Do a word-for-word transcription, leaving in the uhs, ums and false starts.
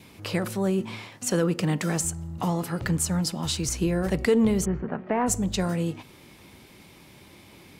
carefully so that we can address all of her concerns while she's here. The good news is that the vast majority